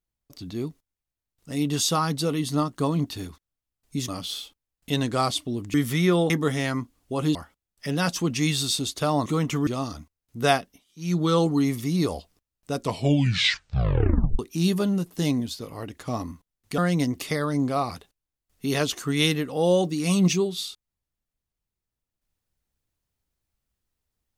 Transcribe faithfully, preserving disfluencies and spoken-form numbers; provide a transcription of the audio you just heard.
to do, and he decides that he's not going to. He's us in the Gospel of reveal Abraham what his are. And that's what Jesus is telling, going to John, that he will reveal that the Holy Spirit, even the things that are to come, caring and caring God. He has created all the angels.